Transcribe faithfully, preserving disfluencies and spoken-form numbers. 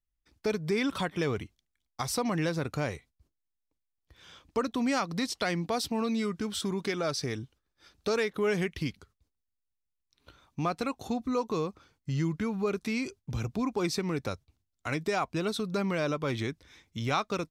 तर देईल खाटल्यावरी असं म्हणल्यासारखं आहे. पण तुम्ही अगदीच टाइमपास म्हणून यूट्यूब सुरू केलं असेल तर एक वेळ हे ठीक. मात्र खूप लोक यूट्यूबवरती भरपूर पैसे मिळतात आणि ते आपल्याला सुद्धा मिळायला पाहिजेत याकरता